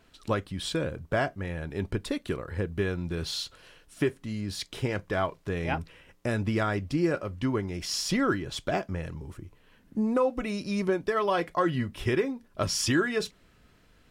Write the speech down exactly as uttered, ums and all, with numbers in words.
like you said, Batman in particular had been this fifties camped out thing. Yep. And the idea of doing a serious Batman movie, nobody even, they're like, are you kidding? A serious